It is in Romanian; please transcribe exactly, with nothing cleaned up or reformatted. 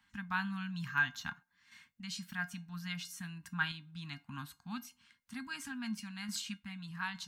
spre banul Mihalcea. Deși frații Buzești sunt mai bine cunoscuți, trebuie să-l menționez și pe Mihalcea